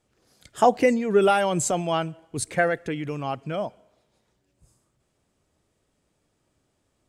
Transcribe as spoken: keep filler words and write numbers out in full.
How can you rely on someone whose character you do not know?